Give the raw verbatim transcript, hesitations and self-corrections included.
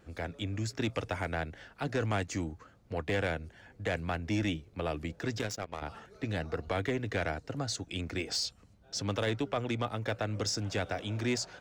mengembangkan industri pertahanan agar maju, modern, dan mandiri melalui kerjasama dengan berbagai negara termasuk Inggris. Sementara itu, Panglima Angkatan Bersenjata Inggris